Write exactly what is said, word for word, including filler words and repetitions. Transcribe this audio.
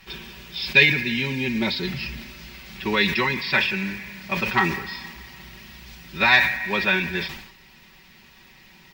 State of the Union message to a joint session of the Congress. That was an